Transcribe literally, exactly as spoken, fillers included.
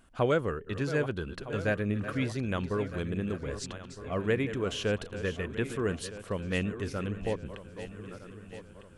However, it is evident that an increasing number of women in the West are ready to assert that their difference from men is unimportant.